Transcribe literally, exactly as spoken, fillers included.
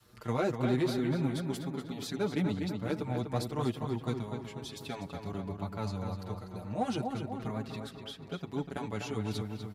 Открывает галерею современного искусства, как бы не всегда время есть, поэтому вот построить вокруг этого, в общем, систему, которая бы показывала, кто когда может как бы проводить экскурсию, вот это был прям большой вызов.